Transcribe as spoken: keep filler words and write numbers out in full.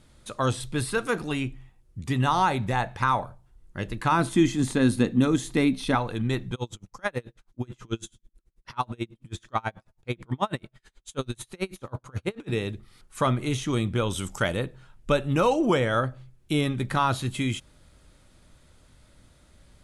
are specifically denied that power, right? The Constitution says that no state shall emit bills of credit, which was how they described paper money. So the states are prohibited from issuing bills of credit, but nowhere in the Constitution